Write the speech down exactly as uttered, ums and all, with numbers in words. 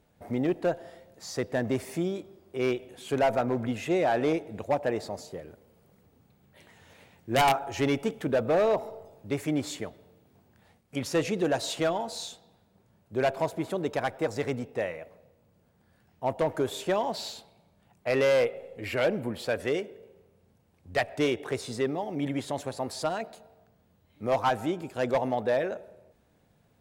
minutes, c'est un défi et cela va m'obliger à aller droit à l'essentiel. La génétique, tout d'abord, définition. Il s'agit de la science de la transmission des caractères héréditaires. En tant que science, elle est jeune, vous le savez, datée précisément, mille huit cent soixante-cinq, Moravig, Gregor Mendel.